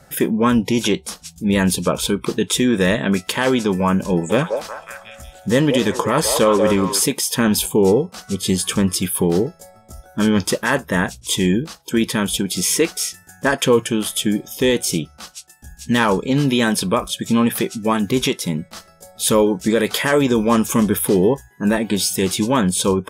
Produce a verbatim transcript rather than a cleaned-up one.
fit one digit in the answer box. So we put the two there and we carry the one over. Then we do the cross, so we do six times four, which is twenty-four. And we want to add that to three times two, which is six. That totals to thirty. Now in the answer box we can only fit one digit in. So we got to carry the one from before, and that gives thirty-one. So we